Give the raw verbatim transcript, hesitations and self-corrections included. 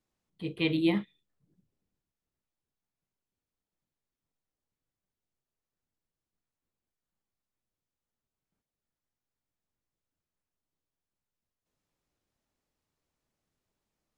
que quería.